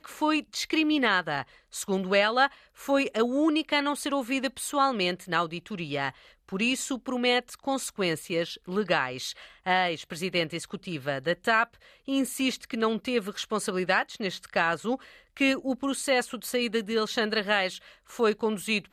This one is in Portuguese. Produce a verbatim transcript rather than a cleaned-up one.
que foi discriminada. Segundo ela, foi a única a não ser ouvida pessoalmente na auditoria. Por isso, promete consequências legais. A ex-presidente executiva da T A P insiste que não teve responsabilidades neste caso, que o processo de saída de Alexandra Reis foi conduzido